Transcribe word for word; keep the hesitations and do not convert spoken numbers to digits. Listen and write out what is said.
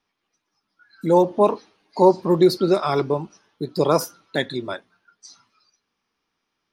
Lauper co-produced the album with Russ Titelman.